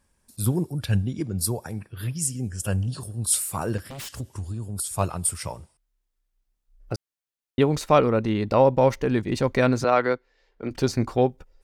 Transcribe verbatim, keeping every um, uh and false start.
so ein Unternehmen, so einen riesigen Sanierungsfall, Restrukturierungsfall anzuschauen? Also Sanierungsfall oder die Dauerbaustelle, wie ich auch gerne sage, im ThyssenKrupp